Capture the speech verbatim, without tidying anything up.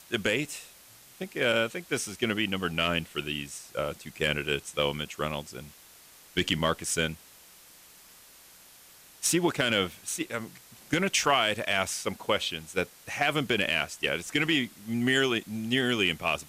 debate. I think uh, I think this is going to be number nine for these uh, two candidates, though, Mitch Reynolds and Vicky Markison. See what kind of see. I'm going to try to ask some questions that haven't been asked yet. It's going to be merely nearly impossible